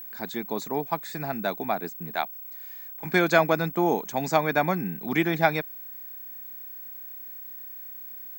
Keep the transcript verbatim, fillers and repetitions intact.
가질 것으로 확신한다고 말했습니다. 폼페이오 장관은 또 정상회담은 우리를 향해